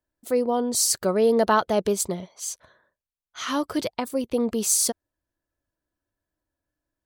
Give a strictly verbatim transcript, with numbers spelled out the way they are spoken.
Everyone scurrying about their business. How could everything be so...